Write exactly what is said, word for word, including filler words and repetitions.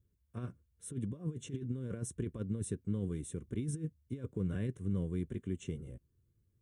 А судьба в очередной раз преподносит новые сюрпризы и окунает в новые приключения.